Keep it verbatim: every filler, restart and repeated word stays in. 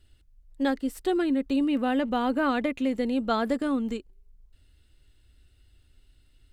నాకిష్టమైన టీం ఇవాళ బాగా ఆడట్లేదని బాధగా ఉంది.